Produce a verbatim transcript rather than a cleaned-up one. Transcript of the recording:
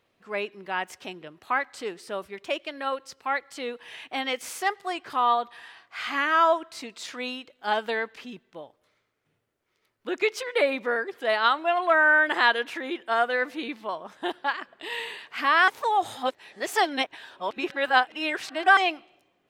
great in God's kingdom. Part two. So if you're taking notes, part two. And it's simply called How to Treat Other People. Look at your neighbor. Say, I'm going to learn how to treat other people. How? Listen, I'll be for the ears.